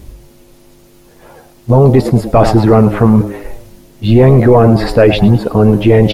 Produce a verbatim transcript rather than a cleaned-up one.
Long distance buses run from Jiangyuan's stations on Jianxi